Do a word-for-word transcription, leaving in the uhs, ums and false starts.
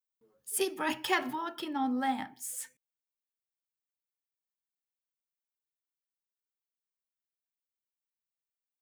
Zebra cat walking on lamps.